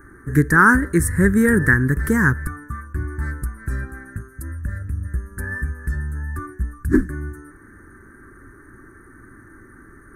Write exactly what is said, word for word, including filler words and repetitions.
Guitar is heavier than the cap.